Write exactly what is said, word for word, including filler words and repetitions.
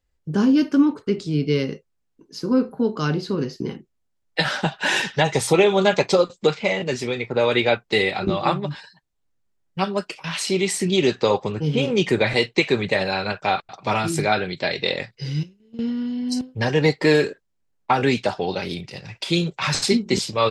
ダイエット目的ですごい効果ありそうですね。なんかそれもなんかちょっと変な自分にこだわりがあって、あの、あんま、うん。あんま走りすぎると、この筋ええ肉が減ってくみたいな、なんかバランスうん。があるみたいで、ええなるべく歩いた方がいいみたいな。筋、走っうんてしまう